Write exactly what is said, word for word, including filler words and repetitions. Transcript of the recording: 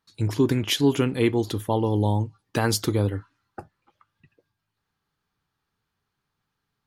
including children able to follow along, dance together.